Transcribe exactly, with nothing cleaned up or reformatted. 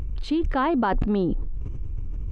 ची काय बातमी?